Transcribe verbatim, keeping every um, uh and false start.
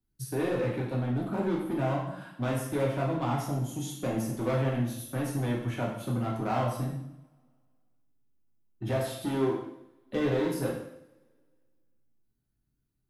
Sério, é que eu também nunca vi o final, mas que eu achava massa um suspense. Tu gosta de anime de suspense, meio puxado pro sobrenatural, assim? Já assistiu Eraser?